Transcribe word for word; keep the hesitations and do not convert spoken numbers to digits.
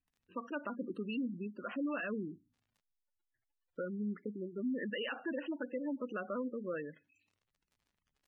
الفقرة بتاعت الأتوبيس دي بتبقى حلوة قوي. فمن كانت من ضمن انت ايه اكتر رحلة فاكرها انت طلعتها وانت صغير؟